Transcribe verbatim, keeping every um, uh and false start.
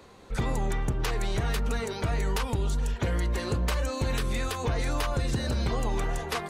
Cool, baby, I ain't playing by your rules. Everything look better with a view. Why you always in the mood?